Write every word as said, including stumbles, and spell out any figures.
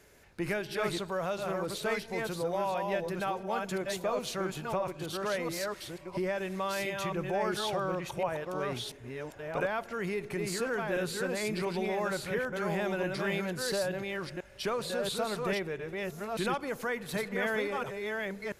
Because Joseph, her husband, was faithful to the law and yet did not want to expose her to public disgrace, he had in mind to divorce her quietly. But after he had considered this, an angel of the Lord appeared to him in a dream and said, Joseph, son of David, do not be afraid to take Mary